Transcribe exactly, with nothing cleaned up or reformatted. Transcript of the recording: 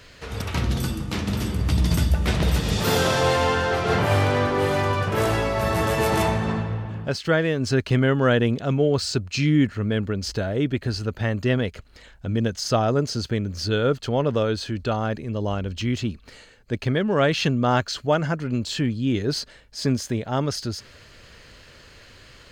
Australians are commemorating a more subdued Remembrance Day because of the pandemic. A minute's silence has been observed to honour those who died in the line of duty. The commemoration marks one hundred two years since the armistice